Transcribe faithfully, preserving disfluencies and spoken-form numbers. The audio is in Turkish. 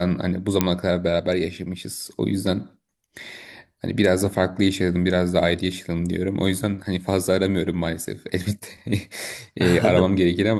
hani bu zamana kadar beraber yaşamışız. O yüzden hani biraz da farklı yaşadım, biraz da ayrı yaşadım diyorum. O yüzden hani fazla aramıyorum maalesef. Elbette e, aramam gerekir ama